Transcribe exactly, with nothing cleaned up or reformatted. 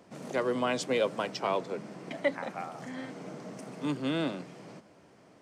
That reminds me of my childhood. Mm-hmm.